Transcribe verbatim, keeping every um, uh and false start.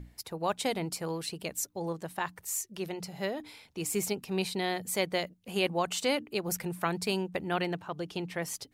to watch it until she gets all of the facts given to her. The Assistant Commissioner said that he had watched it. It was confronting, but not in the public interest